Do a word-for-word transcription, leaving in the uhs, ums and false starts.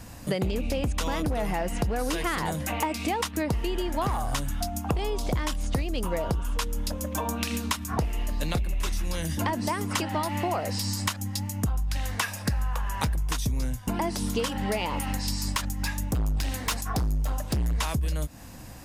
The new Phase Clan Warehouse, where we have a dope graffiti wall, phased out streaming rooms, and I can put you in a basketball court, I can put you in a skate ramp. I've been a